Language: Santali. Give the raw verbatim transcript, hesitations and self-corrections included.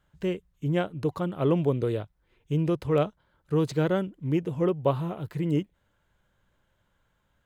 ᱛᱮ ᱤᱧᱟᱹᱜ ᱫᱳᱠᱟᱱ ᱟᱞᱚᱢ ᱵᱚᱱᱫᱚᱭᱟ ᱾ ᱤᱧ ᱫᱚ ᱛᱷᱚᱲᱟ ᱨᱳᱡᱜᱟᱨᱟᱱ ᱢᱤᱫ ᱦᱚᱲ ᱵᱟᱦᱟ ᱟᱹᱠᱷᱨᱤᱧᱤᱡ ᱾